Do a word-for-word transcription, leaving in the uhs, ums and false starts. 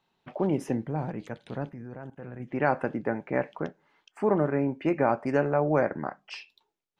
Alcuni esemplari catturati durante la ritirata di Dunkerque furono reimpiegati dalla Wehrmacht.